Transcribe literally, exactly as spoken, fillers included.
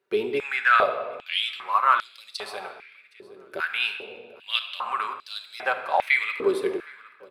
Painting మీద ఐదు వారాలు పనిచేశాను, కానీ మా తమ్ముడు దాని మీద కాఫీ ఒలకపోసాడు.